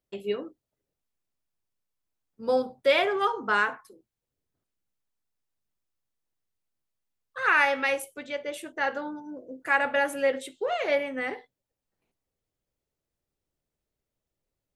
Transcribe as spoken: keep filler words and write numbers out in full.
viu? Monteiro Lobato. Ai, mas podia ter chutado um, um cara brasileiro tipo ele, né?